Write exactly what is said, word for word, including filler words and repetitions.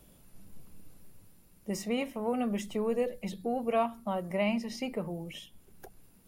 De swier ferwûne bestjoerder is oerbrocht nei it Greense sikehûs.